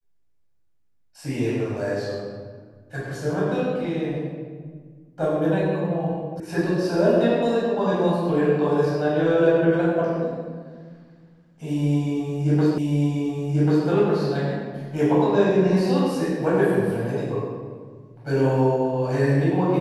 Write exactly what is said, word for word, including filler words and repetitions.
Sí, es verdad eso. Especialmente porque también hay como... Se, to- se da el tiempo de como de construir todo el escenario de las primeras partes y, y, de pres- y, y de presentar los personajes. Y después cuando viene eso se vuelve muy frenético. Pero en el mismo